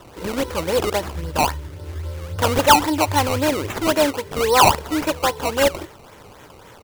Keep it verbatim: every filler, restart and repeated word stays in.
유니폼을 입었습니다. 경기장 한복판에는 스웨덴 국기와 흰색 버튼의